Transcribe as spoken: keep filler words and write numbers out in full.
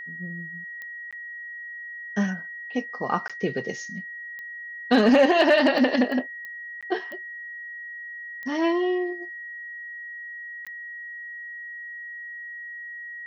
うん、あ、結構アクティブですね。へえ。